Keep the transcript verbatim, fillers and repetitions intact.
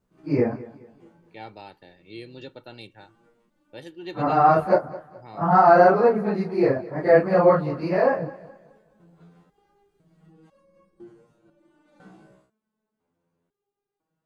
किया। क्या बात है, ये मुझे पता नहीं था। वैसे तुझे हाँ पता आज का। हाँ हाँ आरआर पता किसने जीती है, एकेडमी अवार्ड जीती है।